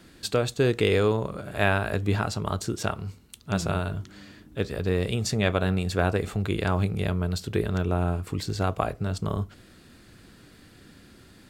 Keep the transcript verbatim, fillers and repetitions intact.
Største gave er, at vi har så meget tid sammen. Mm. Altså, at, at en ting er, hvordan ens hverdag fungerer, afhængig af, om man er studerende eller fuldtidsarbejdende og sådan noget.